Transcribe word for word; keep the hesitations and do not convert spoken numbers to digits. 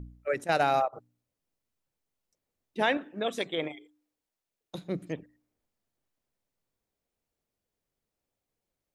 Aprovechar a... Chan, no sé quién es.